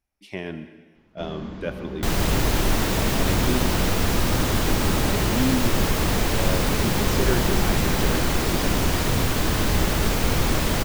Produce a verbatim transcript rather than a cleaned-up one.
can um, definitely consider